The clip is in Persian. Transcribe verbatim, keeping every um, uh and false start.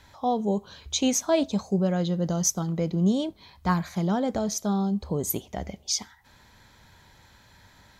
ها و چیزهایی که خوبه راجع به داستان بدونیم در خلال داستان توضیح داده میشن.